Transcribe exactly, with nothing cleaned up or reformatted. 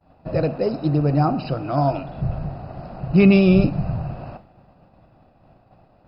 தரத்தை இதுவரை நாம் சொன்னோம். இனி